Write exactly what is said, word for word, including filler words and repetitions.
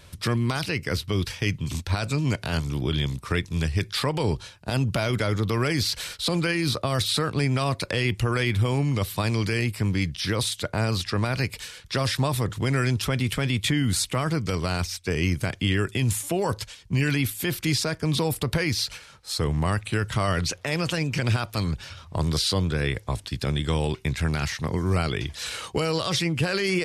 Dramatic as both Hayden Paddon and William Creighton hit trouble and bowed out of the race. Sundays are certainly not a parade home. The final day can be just as dramatic. Josh Moffat, winner in twenty twenty-two, started the last day that year in fourth, nearly fifty seconds off the pace. So mark your cards. Anything can happen on the Sunday of the Donegal International Rally. Well, Oisin Kelly